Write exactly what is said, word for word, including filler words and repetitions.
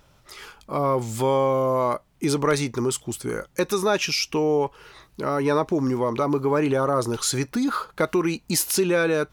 в изобразительном искусстве. Это значит, что, я напомню вам, да, мы говорили о разных святых, которые исцеляли от